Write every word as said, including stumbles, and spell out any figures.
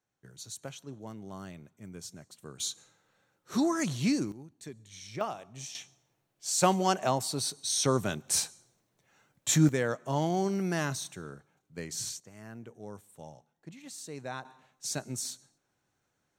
especially one line in this next verse. Who are you to judge someone else's servant? To their own master they stand or fall. Could you just say that sentence